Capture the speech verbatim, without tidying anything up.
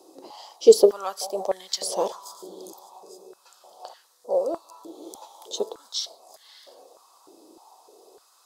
și să vă luați timpul necesar. Bun. Și atunci